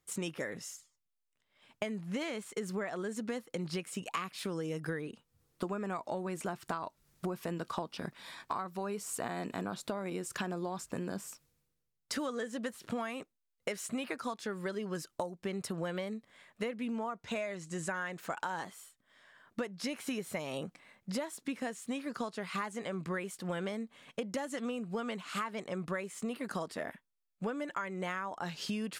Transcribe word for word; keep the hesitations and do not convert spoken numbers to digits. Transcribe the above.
sneakers. And this is where Elizabeth and Jixie actually agree. The women are always left out within the culture. Our voice and, and our story is kind of lost in this. To Elizabeth's point, if sneaker culture really was open to women, there'd be more pairs designed for us. But Jixie is saying, just because sneaker culture hasn't embraced women, it doesn't mean women haven't embraced sneaker culture. Women are now a huge